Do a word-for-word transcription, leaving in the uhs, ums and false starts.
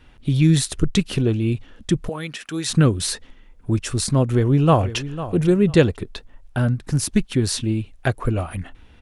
he used particularly to point to his nose, which was not very large, but very delicate and conspicuously aquiline.